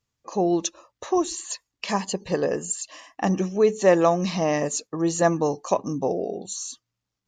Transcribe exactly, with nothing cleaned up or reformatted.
called puss caterpillars and with their long hairs resemble cotton balls.